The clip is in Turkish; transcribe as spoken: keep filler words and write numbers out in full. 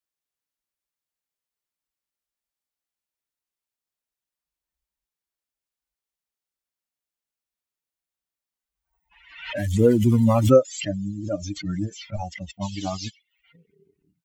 Yani böyle durumlarda kendimi birazcık böyle rahatlatmam, birazcık